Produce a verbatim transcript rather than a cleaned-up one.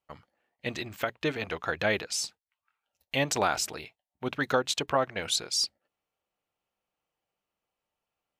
and infective endocarditis. And lastly, with regards to prognosis,